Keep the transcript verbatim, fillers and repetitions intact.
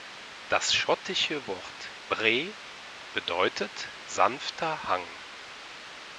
Das schottische Wort Bree bedeutet sanfter Hang.